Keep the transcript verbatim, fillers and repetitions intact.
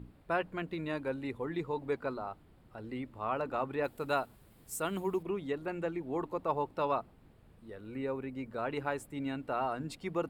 ಬ್ಯಾಡ್ಮಿಂಟನ್ಯಾಗ್ ಅಲ್ಲಿ ಹೊಳ್ಳಿ ಹೋಗ್ಬೇಕಲಾ ಅಲ್ಲಿ ಭಾಳ ಗಾಬ್ರಿ ಆಗ್ತದ. ಸಣ್ ಹುಡುಗ್ರು ಎಲ್ಲಂದಲ್ಲಿ ಓಡ್ಕೊತ ಹೋಗ್ತಾವ. ಎಲ್ಲಿ ಅವ್ರಿಗಿ ಗಾಡಿ ಹಾಯ್ಸ್ತೀನಿ ಅಂತ ಅಂಜ್ಕಿ ಬರ್ತದ.